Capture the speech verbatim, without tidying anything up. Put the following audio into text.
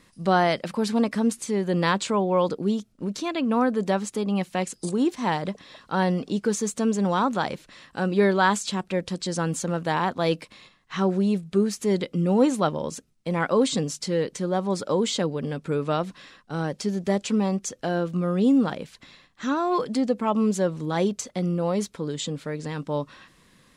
But, of course, when it comes to the natural world, we, we can't ignore the devastating effects we've had on ecosystems and wildlife. Um, your last chapter touches on some of that, like how we've boosted noise levels in our oceans to, to levels OSHA wouldn't approve of, uh, to the detriment of marine life. How do the problems of light and noise pollution, for example,